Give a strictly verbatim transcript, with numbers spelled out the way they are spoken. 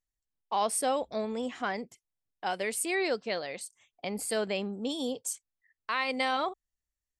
also only hunt other serial killers. And so they meet. I know.